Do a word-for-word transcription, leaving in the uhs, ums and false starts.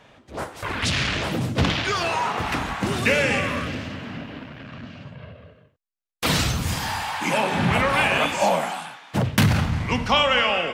Game! The winner is Lucario!